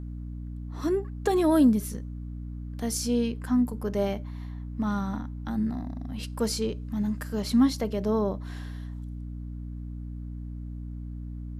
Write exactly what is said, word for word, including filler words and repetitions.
本当に多いんです。私韓国でまああの引っ越し、まあ、何回かしましたけど、